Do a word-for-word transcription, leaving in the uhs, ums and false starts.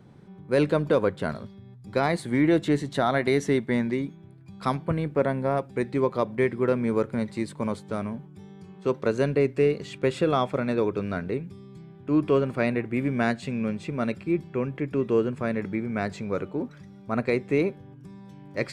Welcome to our channel guys. Video చేసి చాలా days అయిపోయింది. కంపెనీ పరంగా ప్రతి ఒక్క అప్డేట్ కూడా మీ వరకు నేను తీసుకొని వస్తాను. సో ప్రజెంట్ అయితే స్పెషల్ ఆఫర్ అనేది ఒకటి ఉందండి. Two thousand five hundred BB matching నుంచి మనకి twenty two thousand five hundred BB matching వరకు మనకైతే